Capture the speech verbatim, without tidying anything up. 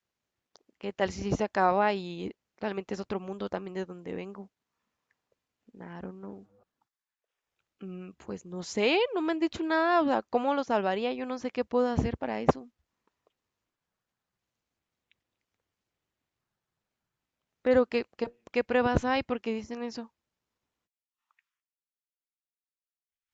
¿Qué tal si sí se acaba y realmente es otro mundo también de donde vengo? I don't know. Mm, Pues no sé, no me han dicho nada, o sea, ¿cómo lo salvaría? Yo no sé qué puedo hacer para eso. Pero ¿qué, qué, qué pruebas hay? ¿Por qué dicen eso?